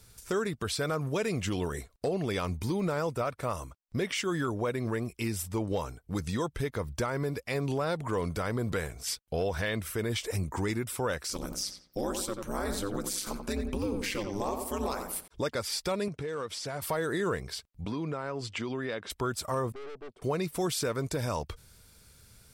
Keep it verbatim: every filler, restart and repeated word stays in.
thirty percent on wedding jewelry, only on Blue Nile dot com. Make sure your wedding ring is the one with your pick of diamond and lab-grown diamond bands, all hand-finished and graded for excellence. Or surprise her with something blue she'll love for life, like a stunning pair of sapphire earrings. Blue Nile's jewelry experts are available twenty-four seven to help.